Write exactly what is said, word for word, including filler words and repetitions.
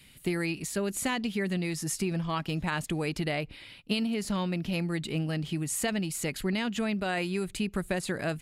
theory. So it's sad to hear the news that Stephen Hawking passed away today in his home in Cambridge, England. He was seventy-six. We're now joined by U of T professor of